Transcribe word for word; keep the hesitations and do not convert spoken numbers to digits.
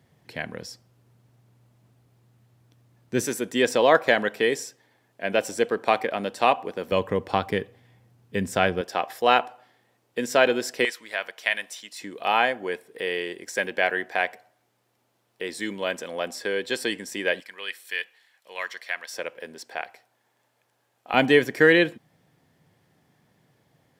cameras. This is a D S L R camera case, and that's a zippered pocket on the top with a Velcro pocket inside of the top flap. Inside of this case, we have a Canon T two I with a extended battery pack, a zoom lens, and a lens hood, just so you can see that you can really fit a larger camera setup in this pack. I'm Dave the Curated.